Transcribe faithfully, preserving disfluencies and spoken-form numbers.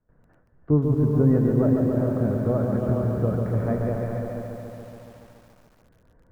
تظبط الدنيا دلوقتي سواء كشغل سواء كحاجة.